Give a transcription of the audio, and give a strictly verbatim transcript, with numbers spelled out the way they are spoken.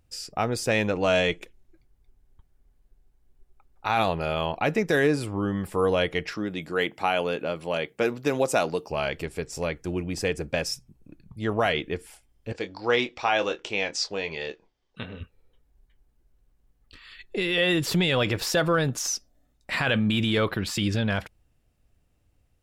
I'm just saying that, like, I don't know. I think there is room for like a truly great pilot of like, but then what's that look like? If it's like, would we say it's a best? You're right. If if a great pilot can't swing it, mm-hmm. it's to me like if Severance had a mediocre season after